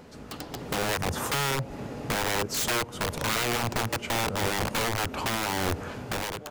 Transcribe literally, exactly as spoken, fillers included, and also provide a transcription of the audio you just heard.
We know if it's full, we know it's soaked, so it's already on temperature, and then over time,